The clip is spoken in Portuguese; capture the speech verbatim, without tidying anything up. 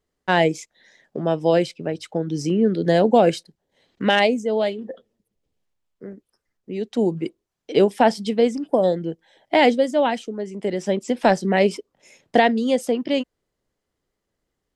uma voz que vai te conduzindo, né? Eu gosto. Mas eu ainda... Hum, YouTube. Eu faço de vez em quando. É, às vezes eu acho umas interessantes e faço, mas pra mim é sempre